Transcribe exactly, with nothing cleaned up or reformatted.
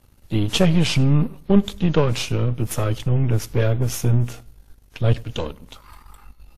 Die tschechischen und die deutsche Bezeichnung des Berges sind gleichbedeutend.